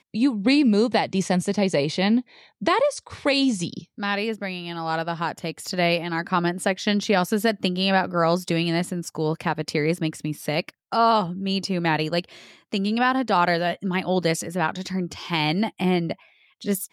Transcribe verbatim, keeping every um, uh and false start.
you remove that desensitization, that is crazy. Maddie is bringing in a lot of the hot takes today in our comment section. She also said, thinking about girls doing this in school cafeterias makes me sick. Oh, me too, Maddie. Like thinking about a daughter that my oldest is about to turn ten and just